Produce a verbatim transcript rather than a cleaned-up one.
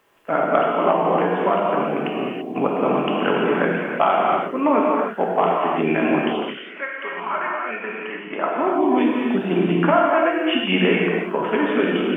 dar colaborez foarte mult cu învățământul preuniversitar. Cunosc o parte din nemotiv. Sectorul mare când deschis dialogului cu sindicatele și direct cu profesorii.